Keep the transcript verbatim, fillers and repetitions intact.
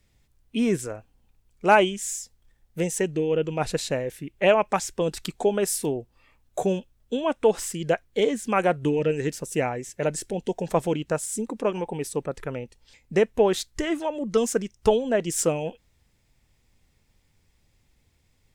Isa, Laís, vencedora do MasterChef, é uma participante que começou com uma torcida esmagadora nas redes sociais. Ela despontou como favorita assim que o programa começou praticamente. Depois teve uma mudança de tom na edição.